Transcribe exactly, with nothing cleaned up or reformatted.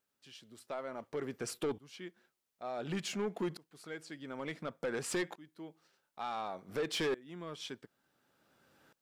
че ще доставя на първите сто души а, лично, които в последствие ги намалих на петдесет, които а, вече имаше